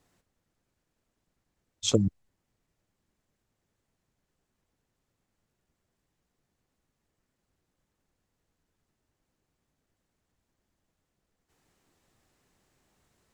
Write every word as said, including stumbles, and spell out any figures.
شاء الله.